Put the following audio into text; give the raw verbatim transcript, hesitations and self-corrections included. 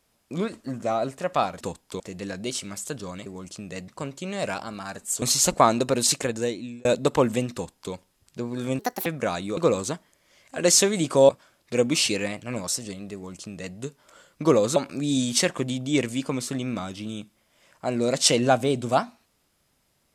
L'altra parte otto della decima stagione di Walking Dead continuerà a marzo. Non si sa quando, però si crede il, dopo il ventotto. Dopo il ventotto febbraio. Golosa. Adesso vi dico, dovrebbe uscire la nuova stagione di The Walking Dead. Goloso. Vi cerco di dirvi come sono le immagini. Allora c'è la vedova.